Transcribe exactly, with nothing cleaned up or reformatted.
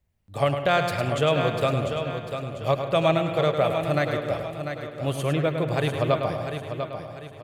ଘଣ୍ଟା ଝାଞ୍ଜ ମୃଦଙ୍ଗ ଭକ୍ତମାନଙ୍କର ପ୍ରାର୍ଥନା ଗୀତ ମୁଁ ଶୁଣିବାକୁ ଭାରି ଭଲ ପାଏ।